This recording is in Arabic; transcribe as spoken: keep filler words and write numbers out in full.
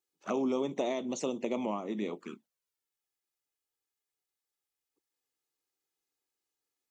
او لو انت قاعد مثلا تجمع عائلي او كده.